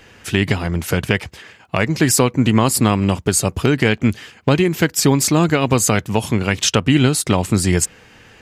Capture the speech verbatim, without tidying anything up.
Pflegeheimen fällt weg. Eigentlich sollten die Maßnahmen noch bis April gelten. Weil die Infektionslage aber seit Wochen recht stabil ist, laufen sie jetzt